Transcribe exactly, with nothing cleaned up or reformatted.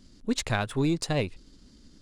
Which card will you take?